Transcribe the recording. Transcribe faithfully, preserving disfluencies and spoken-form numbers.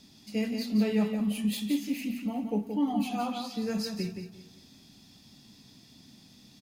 Elles sont d'ailleurs conçues spécifiquement pour prendre en charge ces aspects.